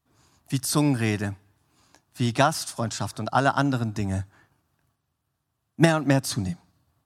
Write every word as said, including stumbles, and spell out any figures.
wie Zungenrede, wie Gastfreundschaft und alle anderen Dinge mehr und mehr zunehmen.